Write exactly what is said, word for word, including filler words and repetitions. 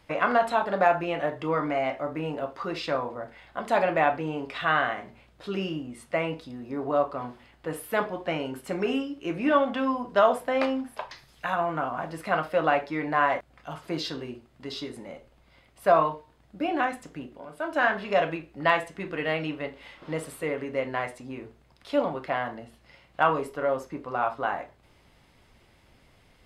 I'm not talking about being a doormat or being a pushover. I'm talking about being kind. Please, thank you, you're welcome. The simple things. To me, if you don't do those things, I don't know. I just kind of feel like you're not officially the shiznit. So be nice to people. And sometimes you got to be nice to people that ain't even necessarily that nice to you. Kill them with kindness. It always throws people off like,